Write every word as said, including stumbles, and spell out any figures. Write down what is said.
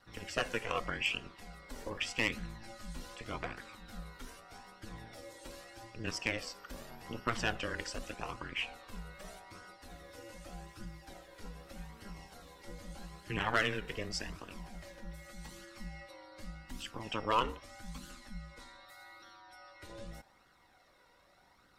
accept the calibration, or escape to go back. In this case, we'll press enter and accept the calibration. You're now ready to begin sampling. Scroll to run,